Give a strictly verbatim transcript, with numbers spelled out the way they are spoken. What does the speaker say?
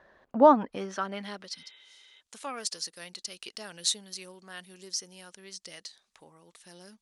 One is uninhabited. The foresters are going to take it down as soon as the old man who lives in the other is dead. Poor old fellow.